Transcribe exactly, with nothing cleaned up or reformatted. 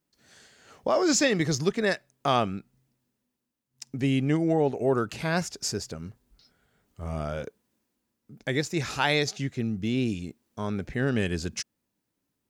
Well, I was just saying, because looking at um, the New World Order caste system, uh, I guess the highest you can be on the pyramid is a